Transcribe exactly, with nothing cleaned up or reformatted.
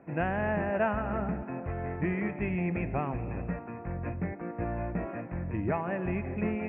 Nära ut i min famn. Jag är lycklig